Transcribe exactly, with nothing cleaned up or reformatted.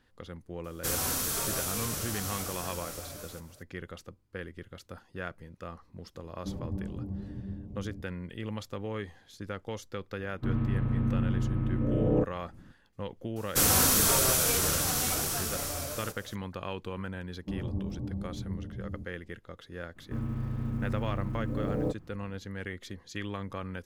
sen puolelle. Ja sitähän on hyvin hankala havaita sitä semmoista kirkasta, peilikirkasta jääpintaa mustalla asfaltilla. No sitten ilmasta voi sitä kosteutta jäätyä tienpintaan, eli syntyy kuuraa. No kuura ei sitä tarpeeksi monta autoa menee, niin se kiillottuu sitten kanssa semmoiseksi aika peilikirkkaaksi jääksi. Ja näitä vaaran paikkoja nyt sitten on esimerkiksi sillankannet,